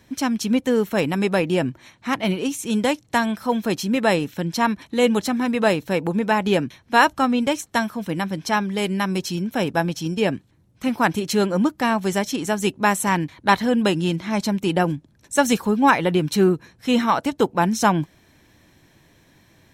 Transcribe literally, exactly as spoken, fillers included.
trăm chín mươi tư phẩy năm mươi bảy điểm, hát en ích Index tăng không phẩy chín mươi bảy phần trăm lên một trăm hai mươi bảy phẩy bốn mươi ba điểm và Upcom Index tăng không phẩy năm phần trăm lên năm mươi chín phẩy ba mươi chín điểm. Thanh khoản thị trường ở mức cao với giá trị giao dịch ba sàn đạt hơn bảy nghìn hai trăm tỷ đồng. Giao dịch khối ngoại là điểm trừ khi họ tiếp tục bán dòng.